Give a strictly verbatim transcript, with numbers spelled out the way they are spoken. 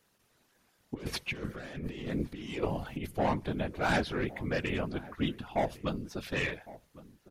With Gerbrandy and Beale, he formed an advisory committee on the Greet-Hofmans affair.